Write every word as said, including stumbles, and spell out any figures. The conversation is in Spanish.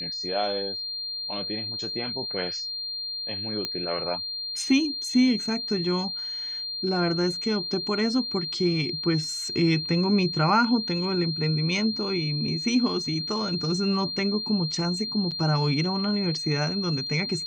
universidades, cuando tienes mucho tiempo, pues es muy útil, la verdad. Sí, sí, exacto. Yo la verdad es que opté por eso porque pues eh, tengo mi trabajo, tengo el emprendimiento y mis hijos y todo, entonces no tengo como chance como para o ir a una universidad en donde tenga que